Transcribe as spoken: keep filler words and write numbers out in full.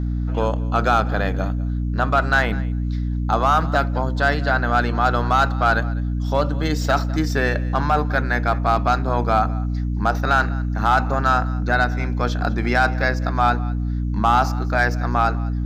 को आगाह करेगा। नंबर नाइन, अवाम तक पहुंचाई जाने वाली मालूमात पर खुद भी सख्ती से अमल करने का पाबंद होगा। मसलन हाथ धोना, जरासीम कुश अद्वियात का इस्तेमाल, मास्क का इस्तेमाल,